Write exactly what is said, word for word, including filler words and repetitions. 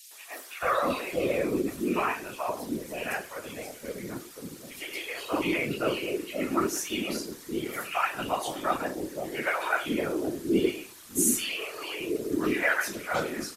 from it. You're going to have to be seeing the repair and projects.